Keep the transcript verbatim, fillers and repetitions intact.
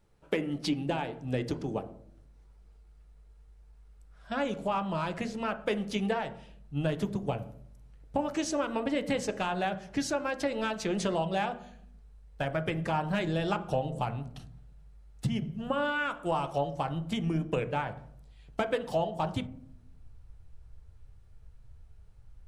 เป็นจริงได้ในทุกๆวันให้ความหมายคริสต์มาสเป็นจริงได้ในทุกๆวันเพราะว่าคริสต์มาสมันไม่ใช่เทศกาลแล้วคริสต์มาสไม่ใช่งานเฉลิมฉลองแล้วแต่มันเป็นการให้และรับของขวัญที่มากกว่าของขวัญที่มือเปิดได้มันเป็นของขวัญที่